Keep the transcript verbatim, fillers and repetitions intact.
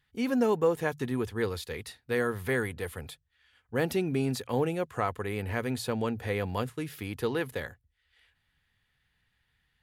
Even though both have to do with real estate, they are very different. Renting means owning a property and having someone pay a monthly fee to live there.